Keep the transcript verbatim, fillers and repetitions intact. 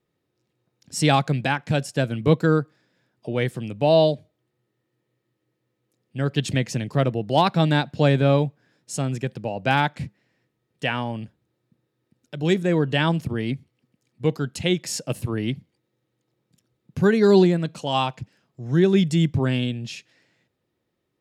Siakam back cuts Devin Booker away from the ball. Nurkic makes an incredible block on that play, though. Suns get the ball back. Down, I believe they were down three. Booker takes a three. Pretty early in the clock, really deep range.